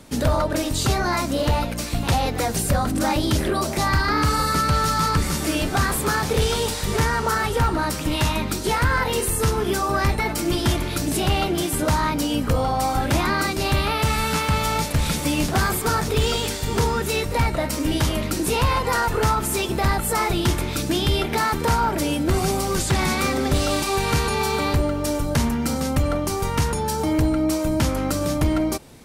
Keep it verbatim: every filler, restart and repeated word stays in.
Добрый человек, это все в твоих руках. Ты посмотри, на моем окне я рисую этот мир, где ни зла, ни горя нет. Ты посмотри, будет этот мир, где добро всегда царит, мир, который нужен мне.